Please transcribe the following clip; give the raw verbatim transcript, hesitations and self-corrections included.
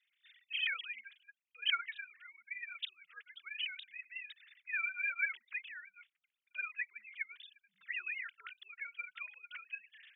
showing this, uh, showing it to the room would be the absolutely perfect way to show some E Ps. You know, I, I don't think you're the, I don't think when you give us really your first look outside of Call of the Mountain,